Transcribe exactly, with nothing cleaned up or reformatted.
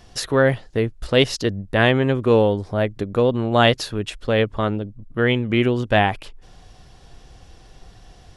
square they placed a diamond of gold, like the golden lights which play upon the green beetle's back.